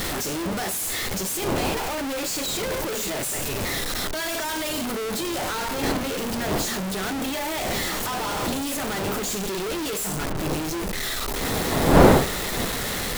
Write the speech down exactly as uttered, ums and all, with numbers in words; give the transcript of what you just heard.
चाहिए बस, जिससे मैं और मेरे शिष्य खुश रह सके। उन्होंने कहा नहीं गुरुजी, आपने हमें इतना अच्छा ज्ञान दिया है, अब आप प्लीज हमारी खुशी के लिए ये सामान दे दीजिए।